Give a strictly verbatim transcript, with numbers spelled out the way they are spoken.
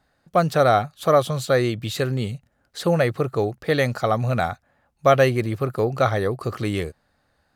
पंचरा सरासनस्रायै बिसोरनि सौनायफोरखौ फेलें खालामहोना बादायगिरिफोरखौ गाहायाव खोख्लैयो।